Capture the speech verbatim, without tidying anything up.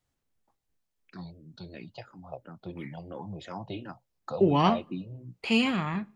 tôi, tôi nghĩ chắc không hợp đâu, tôi nhìn không nổi mười sáu tiếng đâu, cỡ mười Ủa, hai tiếng. thế hả?